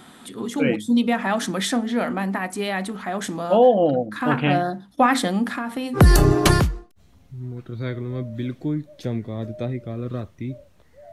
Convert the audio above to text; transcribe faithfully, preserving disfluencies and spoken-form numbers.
就就我对，去那边还有什么圣日耳曼大街呀、就还有什么呃哦，OK，咖呃花神咖啡。मोटरसाइकिल में बिल्कुल चमका देता ही कल राती